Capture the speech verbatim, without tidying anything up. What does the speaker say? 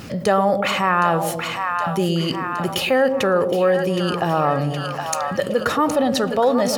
don't have the the character or the um, the, the confidence or boldness